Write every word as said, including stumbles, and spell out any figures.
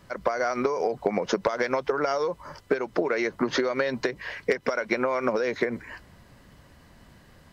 pagando o como se paga en otro lado, pero pura y exclusivamente es para que no nos dejen